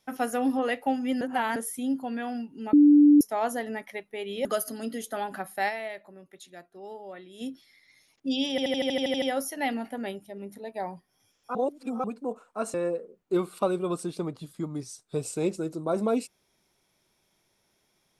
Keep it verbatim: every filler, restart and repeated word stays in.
pra fazer um rolê combinado, assim, comer um, uma gostosa ali na creperia. Gosto muito de tomar um café, comer um petit gâteau ali. E, e, e ao cinema também, que é muito legal. Ah, muito bom. Assim, é, eu falei pra vocês também de filmes recentes, né, e tudo mais, mas